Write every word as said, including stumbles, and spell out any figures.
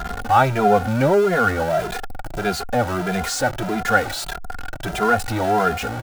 I know of no aerolite that has ever been acceptably traced to terrestrial origin.